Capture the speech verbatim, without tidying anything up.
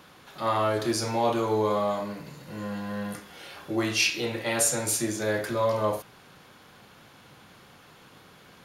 Uh, it is a model um, um, which in essence is a clone of